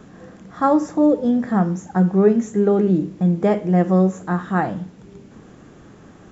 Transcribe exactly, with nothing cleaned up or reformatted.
household incomes are growing slowly and debt levels are high